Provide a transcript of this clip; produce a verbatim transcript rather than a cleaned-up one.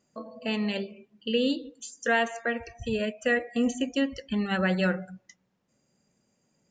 en el Lee Strasberg Theatre Institute en Nueva York.